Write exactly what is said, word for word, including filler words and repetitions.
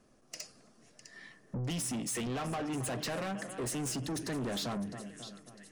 Bizi zein lan baldintza txarrak ezin zituzten jasan.